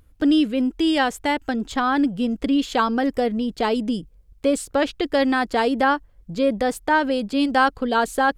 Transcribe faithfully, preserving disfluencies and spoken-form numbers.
भनीविनती आस्तै पन्छान गिनतरी शामल करनी चाहिदी ते स्पश्ट करना चाहिदा जे दस्तावेजें दा खुलासा